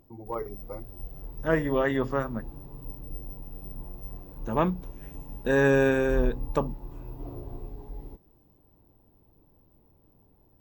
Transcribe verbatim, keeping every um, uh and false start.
الموبايل، فاهم؟ ايوه ايوه فاهمك. تمام. آه طب